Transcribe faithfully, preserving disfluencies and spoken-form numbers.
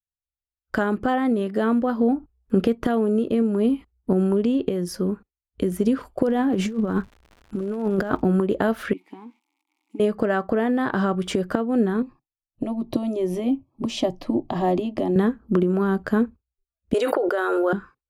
Kampala negambwaho nk'etawuni emwe omuri ezo ezirikukura juba munonga omuri Africa nekurakurana aha bucweka buna n'obutonyeze bushatu ahari igana buri mwaka birikugambwa